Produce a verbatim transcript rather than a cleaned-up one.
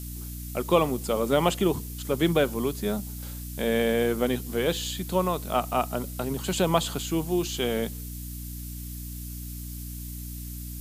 על כל המוצר. אז זה ממש כאילו שלבים באבולוציה, ואני, ויש יתרונות. אני חושב שמה שחשוב הוא ש...